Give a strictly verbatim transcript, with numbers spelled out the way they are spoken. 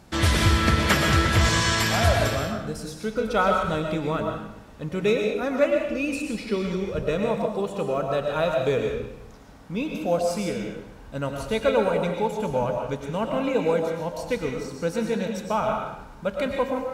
Hi everyone, this is Trickle Charles ninety-one, and today I am very pleased to show you a demo of a coaster board that I have built. Meet Forceer, an obstacle avoiding coaster board which not only avoids obstacles present in its path but can perform